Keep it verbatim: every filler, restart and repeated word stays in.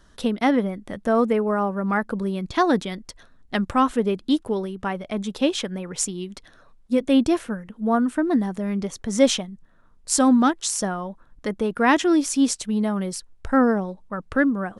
became evident that though they were all remarkably intelligent and profited equally by the education they received, yet they differed one from another in disposition, so much so that they gradually ceased to be known as Pearl or Primrose.